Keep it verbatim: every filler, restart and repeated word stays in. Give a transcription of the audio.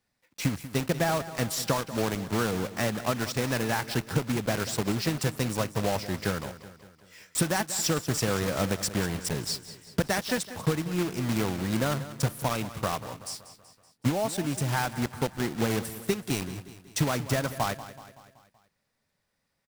to think about and start Morning Brew and understand that it actually could be a better solution to things like the Wall Street Journal. So that's surface area of experiences. But that's just putting you in the arena to find problems. You also need to have the appropriate way of thinking to identify